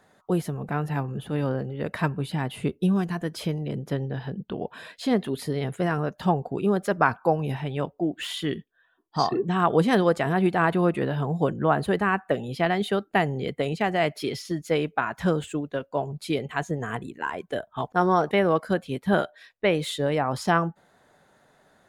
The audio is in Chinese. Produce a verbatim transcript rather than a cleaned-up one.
为什么刚才我们说有人觉得看不下去，因为它的牵连真的很多，现在主持人也非常的痛苦，因为这把弓也很有故事。好，那我现在如果讲下去大家就会觉得很混乱，所以大家等一下，但修蛋也等一下再解释这一把特殊的弓箭它是哪里来的。好，那么菲罗克铁特被蛇咬伤，